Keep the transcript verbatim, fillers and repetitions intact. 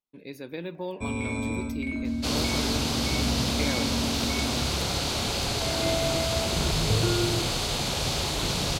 is available on longevity in North America.